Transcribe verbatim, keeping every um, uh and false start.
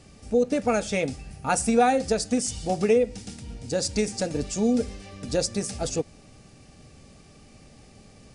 પોતે પણ હશે. આ સિવાય justice Bobde, justice Chandrachud, justice Ashok